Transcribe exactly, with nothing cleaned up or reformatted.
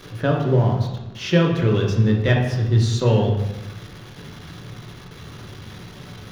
felt lost, shelterless in the depths of his soul.